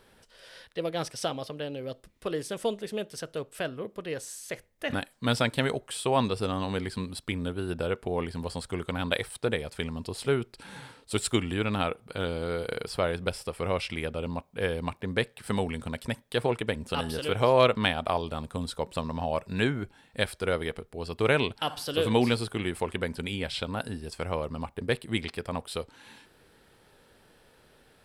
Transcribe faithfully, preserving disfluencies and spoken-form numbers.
Det var ganska samma som det är nu, att polisen får liksom inte sätta upp fällor på det sättet. Nej, men sen kan vi också å andra sidan, om vi liksom spinner vidare på liksom vad som skulle kunna hända efter det, att filmen tar slut, så skulle ju den här eh, Sveriges bästa förhörsledare Mart- eh, Martin Beck förmodligen kunna knäcka Folke Bengtsson Absolut. i ett förhör med all den kunskap som de har nu efter övergreppet på Åsa Torell. Absolut. Så förmodligen så skulle ju Folke Bengtsson erkänna i ett förhör med Martin Beck, vilket han också